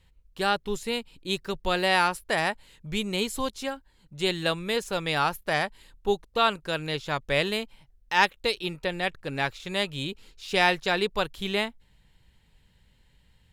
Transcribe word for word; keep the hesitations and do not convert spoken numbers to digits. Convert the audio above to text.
क्या तुसें इक पलै आस्तै बी नेईं सोचेआ जे लम्मे समें आस्तै भुगतान करने शा पैह्‌लें ऐक्ट इंटरनैट्ट कनैक्शनै गी शैल चाल्ली परखी लैं?